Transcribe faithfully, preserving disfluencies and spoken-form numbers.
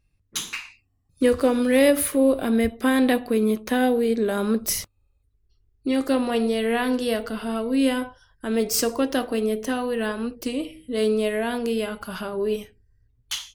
Nyoka mrefu amepanda kwenye tawi la mti. Nyoka mwenye rangi ya kahawia amejisokota kwenye tawi la mti lenye rangi ya kahawia.